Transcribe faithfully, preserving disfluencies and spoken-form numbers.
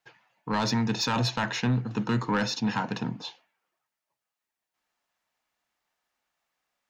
raising the dissatisfaction of the Bucharest inhabitants.